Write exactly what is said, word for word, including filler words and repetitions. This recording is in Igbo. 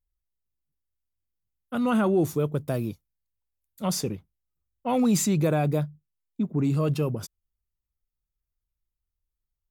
Anụ ọhịa Wolf ekwetaghị. Ọ sịrị, ọnwa isii gara aga, i kwuru ihe ọjọọ gbasara